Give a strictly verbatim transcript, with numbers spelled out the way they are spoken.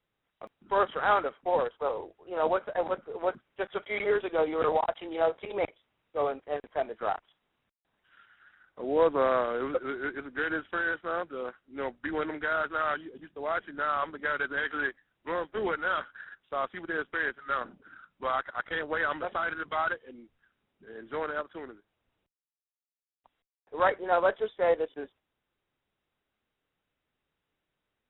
first round, of course. So, you know, what's, what's, what's just a few years ago you were watching, you know, teammates go and, and attend the drafts? It was, uh, it was, it, it's a great experience now to, you know, be one of them guys now. I used to watch it. Now I'm the guy that's actually going through it now. So I see what they're experiencing now. But I, I can't wait. I'm excited about it and enjoying the opportunity. Right, you know, let's just say this is